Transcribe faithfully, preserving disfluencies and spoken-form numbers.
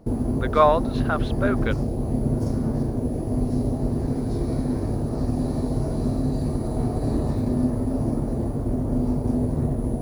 The gods have spoken.